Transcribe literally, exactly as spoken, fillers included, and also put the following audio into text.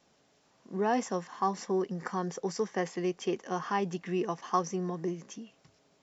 rise of household incomes also facilitate a high degree of housing mobility